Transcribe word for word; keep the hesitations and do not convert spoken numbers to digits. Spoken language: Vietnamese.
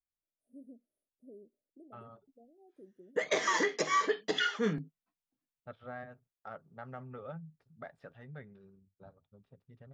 Thì lúc mà đi Ờ. phỏng vấn á, thì chủ nhà Thật ra, ờ, năm năm nữa bạn sẽ thấy mình là một người như thế nào?